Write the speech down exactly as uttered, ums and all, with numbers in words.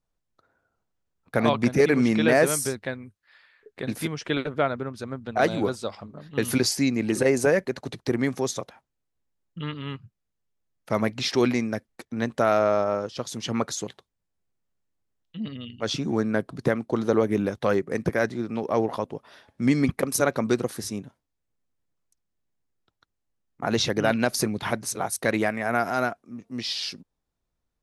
كانت اه كان في بترمي مشكله زمان ب... الناس. كان كان الف... في مشكله فعلا بينهم زمان بين ايوه، غزه وحماس. امم الفلسطيني اللي زي زيك انت كنت بترميهم فوق السطح. امم فما تجيش تقول لي انك ان انت شخص مش همك السلطه، امم ماشي، وانك بتعمل كل ده لوجه الله. طيب انت كده دي نو- اول خطوه. مين من كام سنه كان بيضرب في سينا؟ معلش يا جدعان، نفس المتحدث العسكري. يعني انا انا مش